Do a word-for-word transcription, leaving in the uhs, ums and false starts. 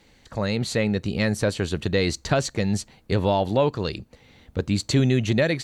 claims saying that the ancestors of today's Tuscans evolved locally. But these two new genetics